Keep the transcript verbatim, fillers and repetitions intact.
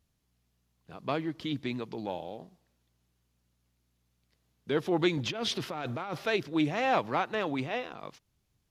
not by your keeping of the law. Therefore, being justified by faith, we have, right now we have